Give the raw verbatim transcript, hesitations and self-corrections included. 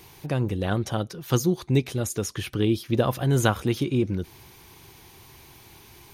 gelernt hat, versucht Niklas das Gespräch wieder auf eine sachliche Ebene